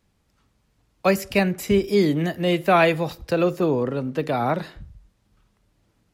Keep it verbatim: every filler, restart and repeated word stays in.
Oes gen ti un neu ddau fotel o ddŵr yn dy gar?